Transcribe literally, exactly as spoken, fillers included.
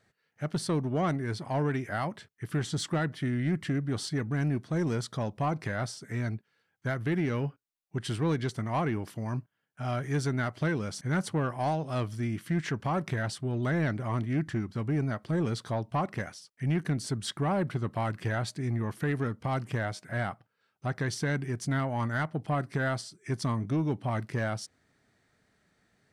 Episode one is already out. If you're subscribed to YouTube, you'll see a brand new playlist called Podcasts, and that video, which is really just an audio form, uh, is in that playlist. And that's where all of the future podcasts will land on YouTube. They'll be in that playlist called Podcasts. And you can subscribe to the podcast in your favorite podcast app. Like I said, it's now on Apple Podcasts, it's on Google Podcasts.